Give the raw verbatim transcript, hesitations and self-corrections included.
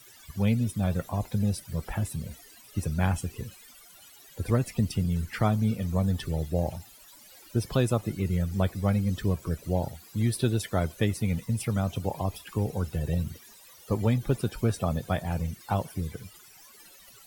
Dwayne is neither optimist nor pessimist. He's a masochist. The threats continue, try me and run into a wall. This plays off the idiom like running into a brick wall, used to describe facing an insurmountable obstacle or dead end. But Wayne puts a twist on it by adding outfielder.